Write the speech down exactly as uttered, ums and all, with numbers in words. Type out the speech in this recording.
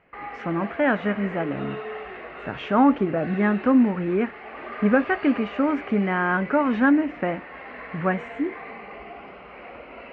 son entrée à Jérusalem. Sachant qu'il va bientôt mourir, il va faire quelque chose qu'il n'a encore jamais fait. Voici